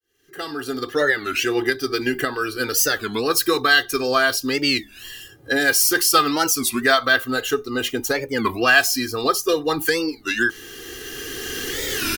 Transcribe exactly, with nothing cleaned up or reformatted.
Newcomers into the program, Lucia. We'll get to the newcomers in a second, but let's go back to the last maybe eh, six, seven months since we got back from that trip to Michigan Tech at the end of last season. What's the one thing that you're